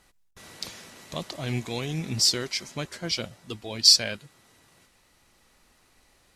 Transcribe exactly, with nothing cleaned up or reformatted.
"But I am going in search of my treasure," the boy said.